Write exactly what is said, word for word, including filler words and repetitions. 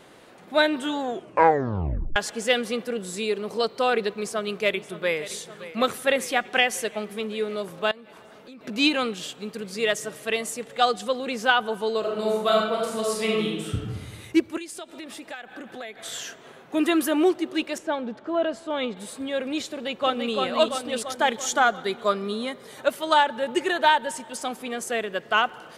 Quando nós quisemos introduzir no relatório da Comissão de Inquérito do B E S uma referência à pressa com que vendia o novo banco, impediram-nos de introduzir essa referência porque ela desvalorizava o valor do novo banco quando fosse vendido. E por isso só podemos ficar perplexos quando vemos a multiplicação de declarações do senhor Ministro da Economia ou do senhor Secretário de Estado da Economia a falar da degradada situação financeira da TAP